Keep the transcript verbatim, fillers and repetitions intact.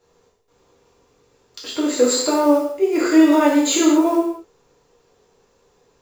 Что все встало? И ни хрена ничего.